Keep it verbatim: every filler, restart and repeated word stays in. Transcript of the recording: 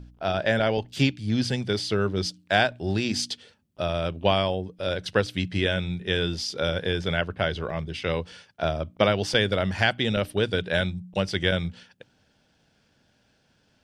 uh, and I will keep using this service at least uh, while uh, ExpressVPN is uh, is an advertiser on the show. Uh, but I will say that I'm happy enough with it, and once again,